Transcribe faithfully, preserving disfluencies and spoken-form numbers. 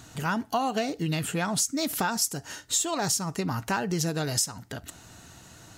Graham aurait une influence néfaste sur la santé mentale des adolescentes.